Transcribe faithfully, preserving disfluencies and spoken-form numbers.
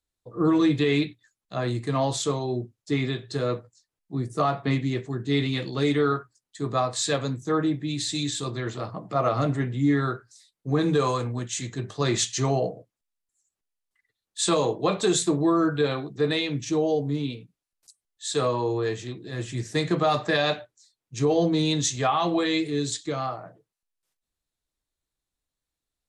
early date. Uh, you can also date it, uh, we thought maybe if we're dating it later to about seven thirty B C, so there's a, about a hundred year window in which you could place Joel. So what does the word, uh, the name Joel mean? So as you, as you think about that, Joel means Yahweh is God.